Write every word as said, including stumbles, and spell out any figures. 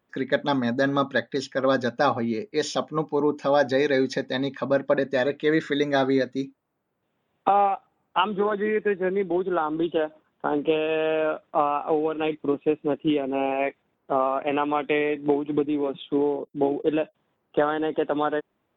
ક્રિકેટના મેદાનમાં પ્રેક્ટિસ કરવા જતા હોઈએ એ સપનું પૂરું થવા જઈ રહ્યું છે તેની ખબર પડે ત્યારે કેવી ફિલિંગ આવી હતી? આમ જોવા જઈએ તો જર્ની બહુ જ લાંબી છે, કારણ કે ઓવરનાઇટ પ્રોસેસ નથી અને એના માટે બહુ જ બધી વસ્તુઓ બહુ એટલે કહેવાય ને કે તમારે